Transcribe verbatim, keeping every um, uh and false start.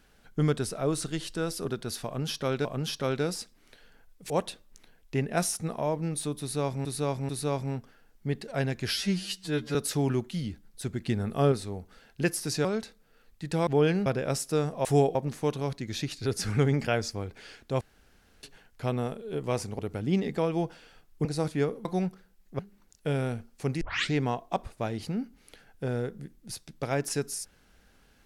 immer des Ausrichters oder des Veranstalter, Veranstalters fort, den ersten Abend sozusagen, sozusagen, sozusagen mit einer Geschichte der Zoologie zu beginnen. Also, letztes Jahr halt, die Tage wollen, war der erste Vorabendvortrag, die Geschichte der Zoologie in Greifswald. Da kann er, war es in Berlin, egal wo, und gesagt, wir äh, von diesem Thema abweichen. Äh, ist bereits jetzt